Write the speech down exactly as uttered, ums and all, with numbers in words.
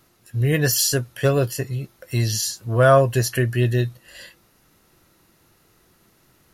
The municipality is well distributed.